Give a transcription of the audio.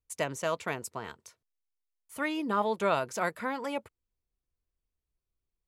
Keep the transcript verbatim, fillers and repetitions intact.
stem cell transplant. Three novel drugs are currently approved